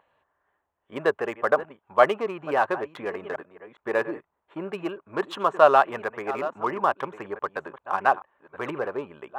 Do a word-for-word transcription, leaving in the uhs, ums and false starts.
இந்த திரைப்படம் வணிக ரீதியாக வெற்றியடைந்தது. பிறகு ஹிந்தியில் மிர்ச் மசாலா என்ற பெயரில் மொழிமாற்றம் செய்யப்பட்டது. ஆனால் வெளிவரவே இல்லை.